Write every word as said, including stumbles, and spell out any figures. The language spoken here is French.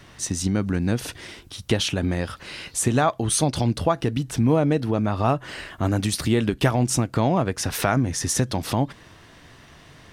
ces immeubles neufs qui cachent la mer. C'est là, au cent trente-trois, qu'habite Mohamed Ouamara, un industriel de quarante-cinq ans avec sa femme et ses sept enfants.